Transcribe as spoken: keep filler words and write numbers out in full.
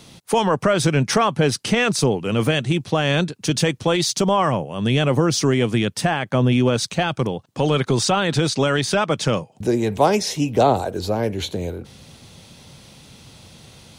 Former President Trump has canceled an event he planned to take place tomorrow on the anniversary of the attack on the U S Capitol. Political scientist Larry Sabato. The advice he got, as I understand it,